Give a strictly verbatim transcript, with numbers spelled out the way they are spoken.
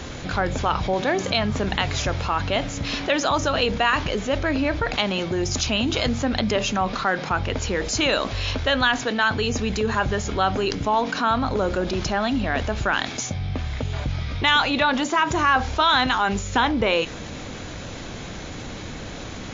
card slot holders and some extra pockets. There's also a back zipper here for any loose change and some additional card pockets here too. Then last but not least, we do have this lovely Volcom logo detailing here at the front. Now, you don't just have to have fun on Sunday.